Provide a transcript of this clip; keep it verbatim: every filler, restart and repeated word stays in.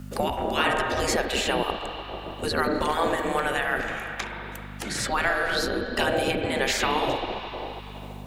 Why did the police have to show up? Was there a bomb in one of their sweaters, a gun hidden in a shawl?